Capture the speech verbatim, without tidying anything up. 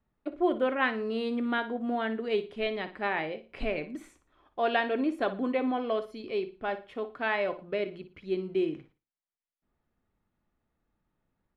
Puodho rang'iny mag mwandu ei Kenya kae, K E B S, olando ni sabunde molosi ei pacho kae ok ber gi pien del.